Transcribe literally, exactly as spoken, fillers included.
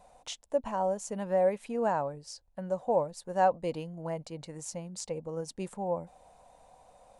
reached the palace in a very few hours, and the horse, without bidding, went into the same stable as before.